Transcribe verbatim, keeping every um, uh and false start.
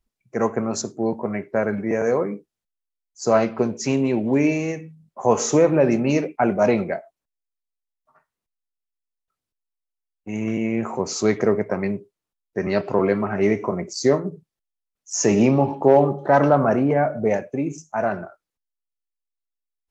creo que no se pudo conectar el día de hoy. So I continue with Josué Vladimir Alvarenga. Y Josué creo que también tenía problemas ahí de conexión. Seguimos con Carla María Beatriz Arana.